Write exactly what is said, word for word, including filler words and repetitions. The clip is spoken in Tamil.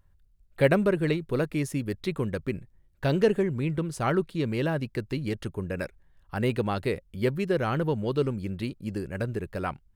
கடம்பர்களை புலகேசி வெற்றி கொண்டபின், கங்கர்கள் மீண்டும் சாளுக்கிய மேலாதிக்கத்தை ஏற்றுக்கொண்டனர், அநேகமாக எவ்வித இராணுவ மோதலும் இன்றி இது நடந்திருக்கலாம்.